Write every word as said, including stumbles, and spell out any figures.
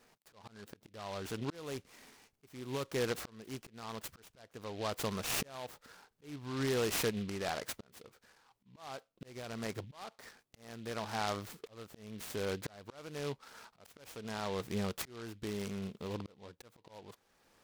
to one hundred fifty dollars. And really, if you look at it from the economics perspective of what's on the shelf, they really shouldn't be that expensive. But they got to make a buck, and they don't have other things to drive revenue, especially now with, you know, tours being a little bit more difficult with